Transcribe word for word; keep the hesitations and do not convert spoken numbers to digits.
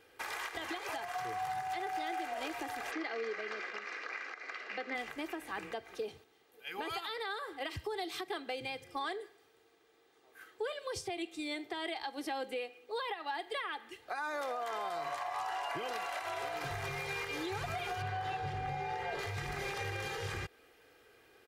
طيب لحظة، أنا في عندي منافسة كثير قوية بيناتكم. بدنا نتنافس على الدبكة. أيوة. بس أنا رح كون الحكم بيناتكم والمشتركين طارق أبو جودة ورواد رعد. أيوة. يلا.